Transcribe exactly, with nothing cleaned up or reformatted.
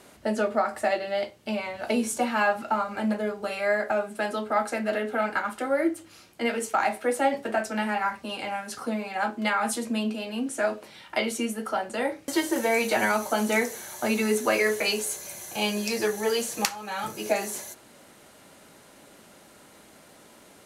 benzoyl peroxide in it, and I used to have um, another layer of benzoyl peroxide that I'd put on afterwards, and it was five percent, but that's when I had acne and I was clearing it up. Now it's just maintaining, so I just use the cleanser. It's just a very general cleanser. All you do is wet your face and use a really small amount because